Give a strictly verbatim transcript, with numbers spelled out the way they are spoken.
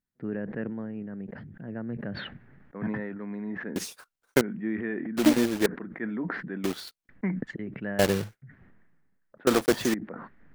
Estructura termodinámica. Hágame caso. La unidad de luminiscencia. Yo dije luminiscencia porque lux de luz. Sí, claro. Solo fue chiripa.